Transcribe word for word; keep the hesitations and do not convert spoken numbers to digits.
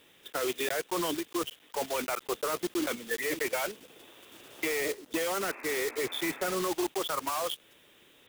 estabilidad económicos como el narcotráfico y la minería ilegal, que llevan a que existan unos grupos armados